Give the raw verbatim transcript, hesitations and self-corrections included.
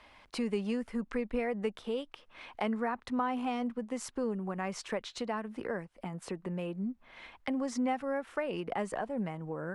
To the youth who prepared the cake and wrapped my hand with the spoon when I stretched it out of the earth, answered the maiden, and was never afraid as other men were,